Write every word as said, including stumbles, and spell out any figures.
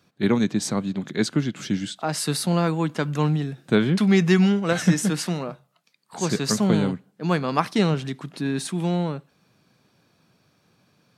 Et là, on était servi. Donc, est-ce que j'ai touché juste ? Ah, ce son-là, gros, il tape dans le mille. T'as vu ? Tous mes démons, là, c'est ce son-là. Gros, c'est ce incroyable. Son. Et moi, il m'a marqué. Hein, je l'écoute souvent.